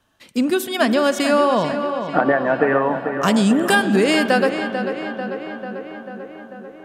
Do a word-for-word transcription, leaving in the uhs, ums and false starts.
임 교수님 안녕하세요. 아, 네, 안녕하세요. 아니 인간 뇌에다가